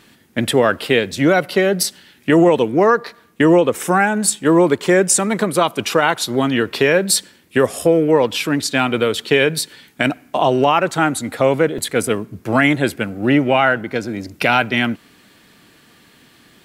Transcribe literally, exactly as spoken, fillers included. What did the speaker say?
and to our kids. You have kids, your world of work, your world of friends, your world of kids, something comes off the tracks with one of your kids, your whole world shrinks down to those kids. And a lot of times in COVID, it's because the brain has been rewired because of these goddamn